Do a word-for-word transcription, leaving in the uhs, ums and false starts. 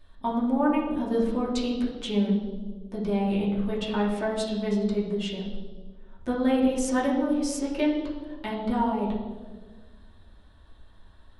On the morning of the fourteenth of June, the day in which I first visited the ship, the lady suddenly sickened and died.